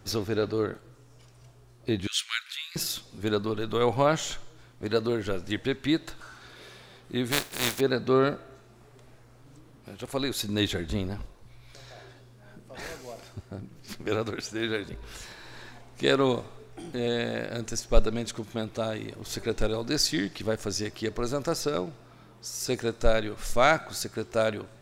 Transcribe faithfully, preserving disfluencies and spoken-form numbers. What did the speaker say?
O vereador Edilson Martins, vereador Edoel Rocha, vereador Jadir Pepita e, ve e vereador... Eu já falei o Sidney Jardim, né? Vereador Sidney Jardim. Quero é, antecipadamente cumprimentar aí o secretário Aldecir, que vai fazer aqui a apresentação, secretário Faco, secretário